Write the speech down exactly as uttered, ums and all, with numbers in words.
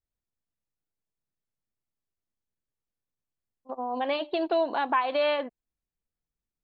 ও, মানে কিন্তু আহ, বাইরে